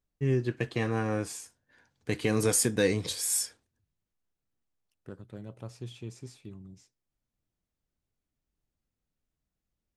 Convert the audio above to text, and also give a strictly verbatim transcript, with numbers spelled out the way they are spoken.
E de pequenas, pequenos acidentes. Pior que eu tô ainda pra assistir esses filmes.